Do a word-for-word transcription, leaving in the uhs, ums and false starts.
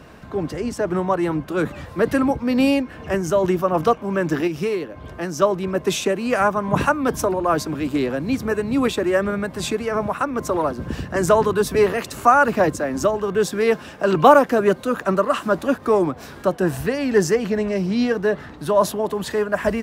komt Isa ibn Maryam terug met de mu'minin en zal die vanaf dat moment regeren. En zal die met de sharia van Mohammed sallallahu alaihi wasallam regeren. Niet met een nieuwe sharia, maar met de sharia van Mohammed sallallahu alaihi wasallam. En zal er dus weer rechtvaardigheid zijn. Zal er dus weer al-baraka weer terug en de rahma terugkomen. Dat de vele zegeningen hier, de, zoals wordt omschreven in de hadith,